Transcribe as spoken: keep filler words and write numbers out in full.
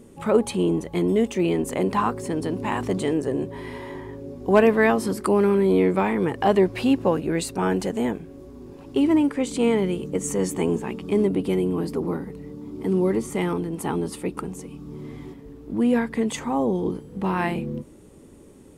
proteins and nutrients and toxins and pathogens and whatever else is going on in your environment. Other people, you respond to them. Even in Christianity, it says things like, in the beginning was the Word, and the Word is sound, and sound is frequency. We are controlled by